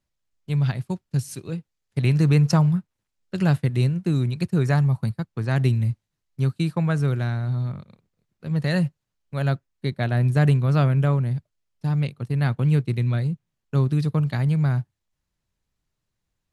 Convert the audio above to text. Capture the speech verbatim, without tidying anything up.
Nhưng mà hạnh phúc thật sự ấy phải đến từ bên trong á, tức là phải đến từ những cái thời gian mà khoảnh khắc của gia đình này. Nhiều khi không bao giờ là tôi mới thấy này, gọi là kể cả là gia đình có giàu đến đâu này, cha mẹ có thế nào, có nhiều tiền đến mấy, đầu tư cho con cái, nhưng mà